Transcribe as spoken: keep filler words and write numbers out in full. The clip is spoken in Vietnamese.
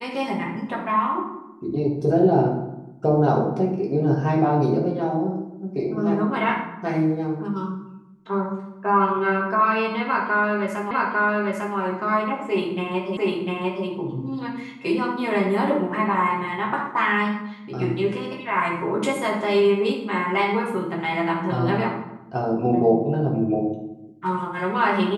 cái cái hình ảnh trong đó. Kiểu như tôi thấy là câu nào cũng thấy kiểu như là hai ba nghĩa với nhau á, nó kiểu Ừ, hay đúng rồi đó. hay với nhau. Ừ. Ừ. Còn ờ, coi nếu mà coi về xong nếu mà coi về xong rồi coi đất Việt nè thì Việt nè thì cũng ờ, kiểu giống như là nhớ được một hai bài mà nó bắt tai, ví dụ À, như cái cái bài của Chester T viết mà Lan quê phường tầm này là tầm thường á, à, biết không? à, mùa một nó là mùa một. Ờ, đúng rồi thì